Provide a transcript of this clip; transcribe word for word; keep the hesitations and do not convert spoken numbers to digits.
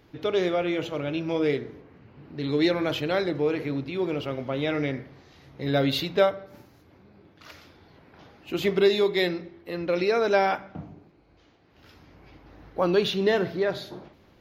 Directores de varios organismos de, del Gobierno Nacional, del Poder Ejecutivo, que nos acompañaron en, en la visita. Yo siempre digo que en, en realidad la, cuando hay sinergias,